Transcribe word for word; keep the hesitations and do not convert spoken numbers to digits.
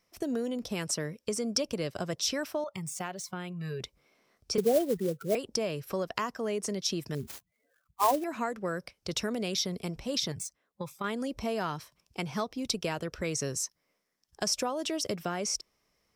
The moon in Cancer is indicative of a cheerful and satisfying mood. Today will be a great day full of accolades and achievements. All your hard work, determination, and patience will finally pay off and help you to gather praises. Astrologers advise